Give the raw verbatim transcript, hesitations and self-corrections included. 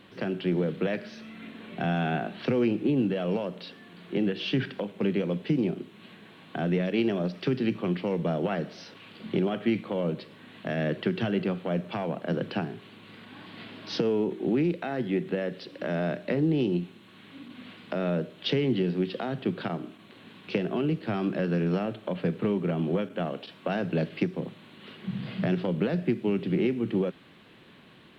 country where blacks uh, throwing in their lot in the shift of political opinion. Uh, the arena was totally controlled by whites in what we called uh, totality of white power at the time. So we argued that uh, any uh, changes which are to come can only come as a result of a program worked out by black people. And for black people to be able to work